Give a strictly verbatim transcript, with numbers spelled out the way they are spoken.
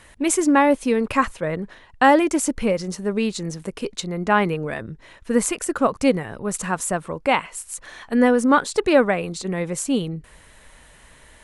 Missus Merrithew and Catherine early disappeared into the regions of the kitchen and dining room, for the six o'clock dinner was to have several guests, and there was much to be arranged and overseen.